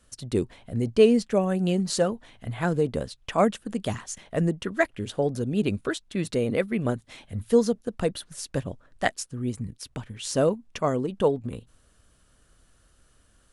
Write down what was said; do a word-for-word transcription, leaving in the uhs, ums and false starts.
to do, and the day's drawing in so, and how they does charge for the gas, and the directors holds a meeting first Tuesday in every month, and fills up the pipes with spittle. That's the reason it sputters so, Charlie told me.